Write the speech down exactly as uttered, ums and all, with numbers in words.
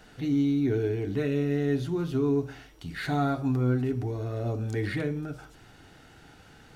Rient les oiseaux qui charment les bois, mais j'aime